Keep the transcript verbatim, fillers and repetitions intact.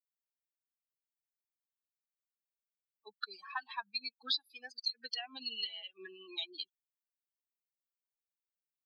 اوكي، هل حابين الكوسة؟ في ناس بتحب تعمل من يعني